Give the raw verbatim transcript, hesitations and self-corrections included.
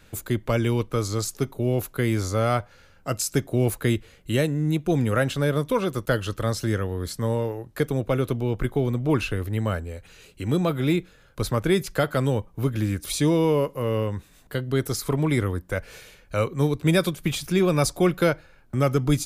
полета, за стыковкой, за отстыковкой. Я не помню, раньше, наверное, тоже это так же транслировалось, но к этому полету было приковано большее внимание. И мы могли посмотреть, как оно выглядит. Все, э, как бы это сформулировать-то. Э, ну вот меня тут впечатлило, насколько надо быть